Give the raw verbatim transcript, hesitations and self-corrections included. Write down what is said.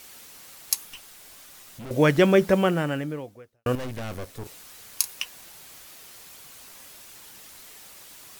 Mugwanja maita manana ni mirongo itano na ithathatũ.